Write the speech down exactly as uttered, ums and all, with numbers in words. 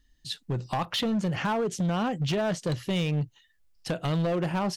with auctions and how it's not just a thing to unload a house.